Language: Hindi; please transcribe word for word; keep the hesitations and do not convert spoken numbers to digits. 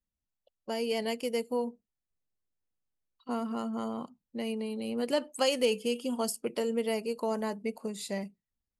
वही है ना कि देखो। हाँ हाँ हाँ। नहीं नहीं नहीं, मतलब वही देखिए कि हॉस्पिटल में रह के कौन आदमी खुश है।